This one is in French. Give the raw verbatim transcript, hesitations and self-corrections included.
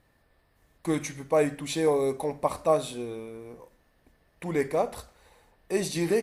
que tu peux pas y toucher, euh, qu'on partage euh, tous les quatre. Et je dirais